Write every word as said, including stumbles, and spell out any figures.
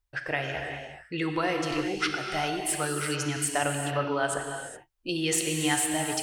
В краях любая деревушка таит свою жизнь от стороннего глаза. И если не оставить